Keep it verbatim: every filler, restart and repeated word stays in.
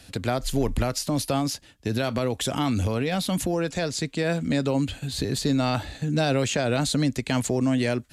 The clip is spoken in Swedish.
plats, vårdplats någonstans. Det drabbar också anhöriga som får ett helsike med dem, sina nära och kära som inte kan få någon hjälp.